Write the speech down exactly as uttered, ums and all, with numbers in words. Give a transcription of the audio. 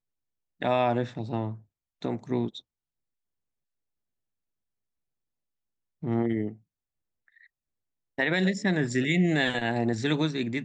اه عارفها طبعا. توم كروز. مم. تقريبا لسه نازلين، آه، هينزلوا جزء جديد